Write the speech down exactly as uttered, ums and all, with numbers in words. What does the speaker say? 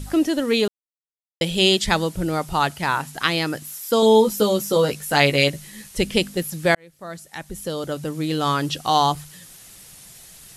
Welcome to the Real the Hey Travelpreneur podcast. I am so, so, so excited to kick this very first episode of the relaunch off